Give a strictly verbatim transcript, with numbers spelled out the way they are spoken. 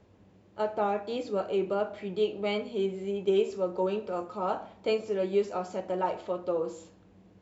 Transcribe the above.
authorities were able predict when hazy days were going to occur thanks to the use of satellite photos